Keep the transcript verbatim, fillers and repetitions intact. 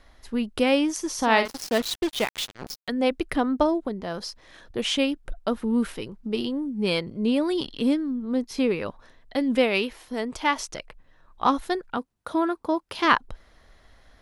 We gaze aside such projections, and they become bow windows, the shape of roofing being then nearly immaterial and very fantastic, often a conical cap.